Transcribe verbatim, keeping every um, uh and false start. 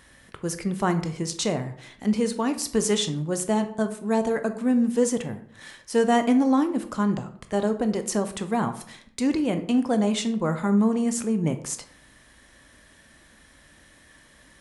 was confined to his chair, and his wife's position was that of rather a grim visitor, so that in the line of conduct that opened itself to Ralph, duty and inclination were harmoniously mixed.